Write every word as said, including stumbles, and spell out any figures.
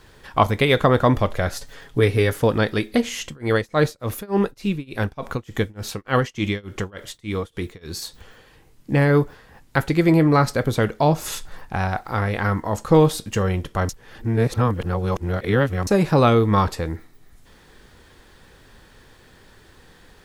Of the Get Your Comic On podcast, we're here fortnightly-ish to bring you a slice of film, T V and pop culture goodness from our studio direct to your speakers. Now, after giving him last episode off, uh, I am of course joined by... Say hello, Martin.